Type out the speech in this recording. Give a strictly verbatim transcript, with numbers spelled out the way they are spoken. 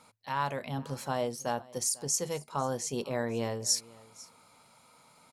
add or amplify is that the specific policy areas